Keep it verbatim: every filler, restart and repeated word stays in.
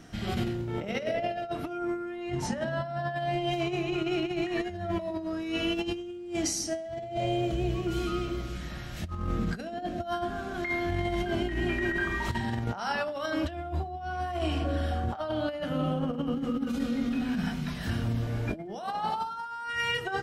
Every time we say goodbye, I wonder why a little